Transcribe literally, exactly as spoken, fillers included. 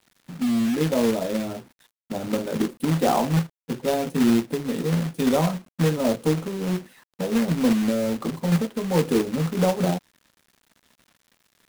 um, biết đâu lại uh, là mình lại được chú trọng. Thực ra thì tôi nghĩ thì đó, nên là tôi cứ thấy mình uh, cũng không thích cái môi trường nó cứ đấu đá.